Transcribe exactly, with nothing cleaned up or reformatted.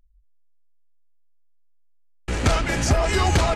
Let me tell you what